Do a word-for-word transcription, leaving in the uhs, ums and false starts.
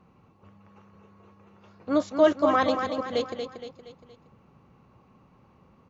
Ну сколько маленьких туфлетик?